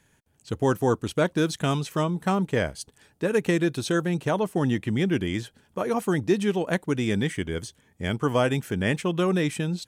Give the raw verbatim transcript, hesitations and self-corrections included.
Support for Perspectives comes from Comcast, dedicated to serving California communities by offering digital equity initiatives and providing financial donations